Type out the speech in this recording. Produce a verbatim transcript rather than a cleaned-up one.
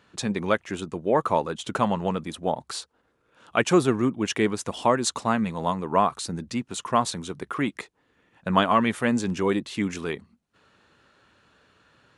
attending lectures at the War College to come on one of these walks. I chose a route which gave us the hardest climbing along the rocks and the deepest crossings of the creek, and my army friends enjoyed it hugely.